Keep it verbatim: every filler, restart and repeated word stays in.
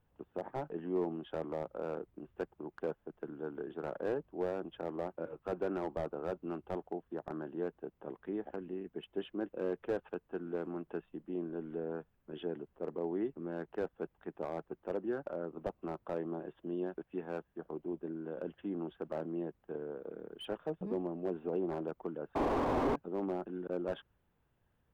الصحة. اليوم إن شاء الله نستكمل كافة الإجراءات، وإن شاء الله غدا وبعد غد ننطلقوا في عمليات التلقيح اللي باش تشمل كافة المنتسبين للمجال التربوي مع كافة قطاعات التربية. ضبطنا قائمة اسمية فيها في حدود ألفين وسبعمائة شخص، هذوما موزعين على كل أسفل هذوما الأشخاص